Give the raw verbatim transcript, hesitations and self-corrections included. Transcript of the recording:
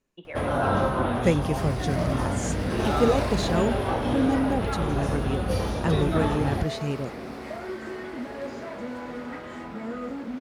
Here. Thank you for joining us. If you like the show, remember to leave a review. I will really appreciate it.